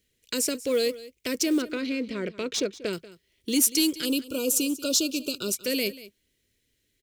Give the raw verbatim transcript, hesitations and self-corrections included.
आसा पळय ताचें म्हाका हें धाडपाक शकता लिस्टींग आनी प्रायसींग कशें कितें आसतलें